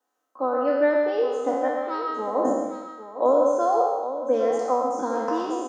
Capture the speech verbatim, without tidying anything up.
Choreography is separate from work, also based on Saji's